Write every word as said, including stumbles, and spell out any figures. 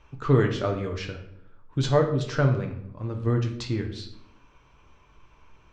encouraged Alyosha, whose heart was trembling on the verge of tears.